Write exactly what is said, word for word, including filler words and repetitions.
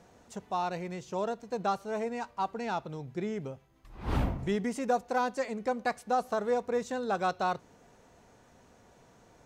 ਛਪਾ ਰਹੇ ਨੇ ਸ਼ੋਹਰਤ ਤੇ ਦੱਸ ਰਹੇ ਨੇ ਆਪਣੇ ਆਪ ਨੂੰ ਗਰੀਬ। ਬੀਬੀਸੀ ਦਫ਼ਤਰਾਂ 'ਚ ਇਨਕਮ ਟੈਕਸ ਦਾ ਸਰਵੇ ਆਪਰੇਸ਼ਨ लगातार